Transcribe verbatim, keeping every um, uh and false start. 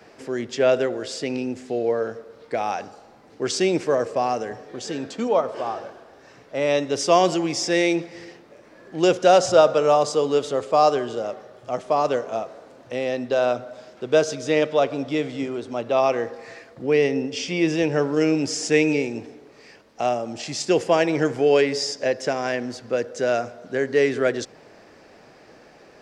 For each other, we're singing for God. We're singing for our Father. We're singing to our Father. And the songs that we sing lift us up, but it also lifts our fathers up, our Father up. And uh, the best example I can give you is my daughter. When she is in her room singing, um, she's still finding her voice at times, but uh, there are days where I just